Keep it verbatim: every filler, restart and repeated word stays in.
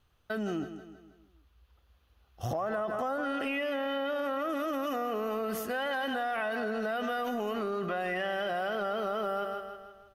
خلق الإنسان علمه البيان